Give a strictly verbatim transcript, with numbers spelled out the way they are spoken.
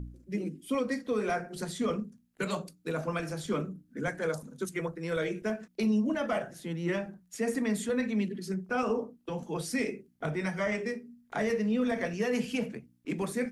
del solo texto de la acusación, perdón, de la formalización, del acta de la formalización que hemos tenido a la vista, en ninguna parte, señoría, se hace mención a que mi representado, don José Atenas Gaete, haya tenido la calidad de jefe. Y por cierto,